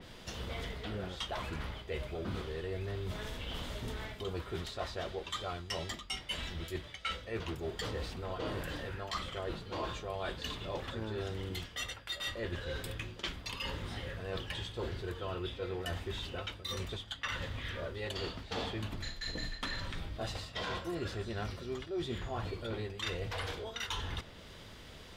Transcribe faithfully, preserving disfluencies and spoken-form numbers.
you know, stuff in dead water really, and then when we couldn't suss out what was going wrong, we did every water test, night, nitrates, nitrites, oxygen, everything. And I was just talking to the guy who does all our fish stuff, and then just at the end of it, to him, that's weird, he said, you know, because we was losing pike early in the year.